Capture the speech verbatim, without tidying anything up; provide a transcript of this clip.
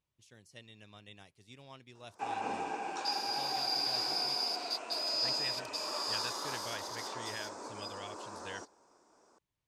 insurance heading into Monday night because you don't want to be left behind. That's all I got for you guys this week. Thanks, Andrew. Yeah, that's good advice. Make sure you have some other options there.